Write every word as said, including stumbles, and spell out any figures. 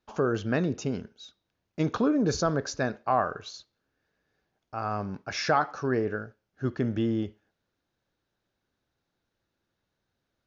offers many teams, including to some extent ours, um, a shot creator who can be